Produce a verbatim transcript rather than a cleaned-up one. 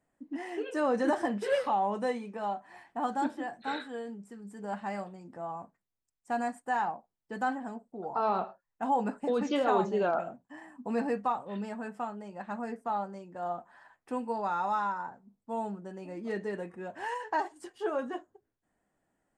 就我觉得很潮的一个。然后当时当时你记不记得还有那个江南 Style，就当时很火。啊，然后我们也我记得，我会跳记得，那个，我们也会放，我们也会放那个，还会放那个中国娃娃 Boom 的那个乐队的歌。哎，就是我就